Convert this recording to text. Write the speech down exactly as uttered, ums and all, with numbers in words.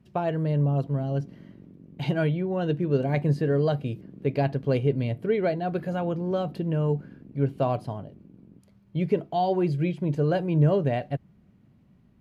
Spider-Man Miles Morales. And are you one of the people that I consider lucky that got to play Hitman three right now? Because I would love to know your thoughts on it. You can always reach me to let me know that at